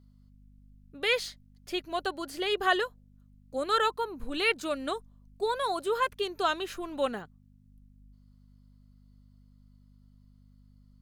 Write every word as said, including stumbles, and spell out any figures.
বেশ, ঠিকমতো বুঝলেই ভালো। কোনওরকম ভুলের জন্য কোনও অজুহাত কিন্তু আমি শুনবো না।